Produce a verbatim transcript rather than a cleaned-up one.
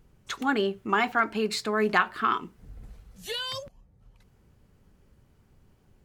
twenty my front page story dot com. You